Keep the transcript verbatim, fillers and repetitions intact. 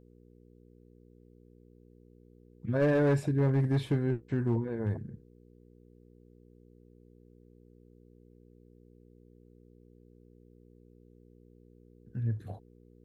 Ouais, ouais, c'est lui avec des cheveux chelous, ouais, ouais. Mais pour-